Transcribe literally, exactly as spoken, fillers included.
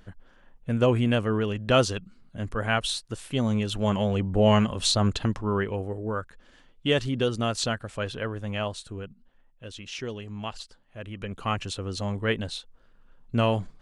And though he never really does it, and perhaps the feeling is one only born of some temporary overwork, yet he does not sacrifice everything else to it, as he surely must had he been conscious of his own greatness. No,